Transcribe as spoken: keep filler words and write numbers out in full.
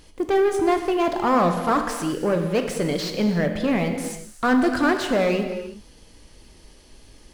that there was nothing at all foxy or vixenish in her appearance. On the contrary,